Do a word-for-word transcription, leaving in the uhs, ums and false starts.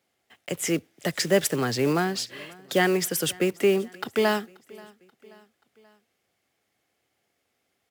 Έτσι, ταξιδέψτε μαζί μας και αν είστε στο σπίτι, απλά